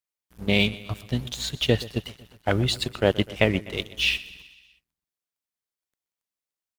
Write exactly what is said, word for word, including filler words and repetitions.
The name often suggested aristocratic heritage.